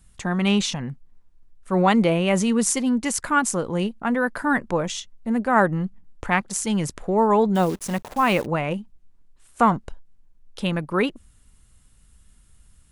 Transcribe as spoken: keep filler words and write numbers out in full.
termination. For one day, as he was sitting disconsolately under a currant bush in the garden, practicing his poor old notes in a quiet way, thump, came a great